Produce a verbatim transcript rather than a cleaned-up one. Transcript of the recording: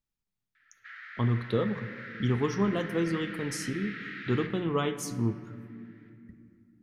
En octobre, il rejoint l'Advisory Council de l'Open Rights Group.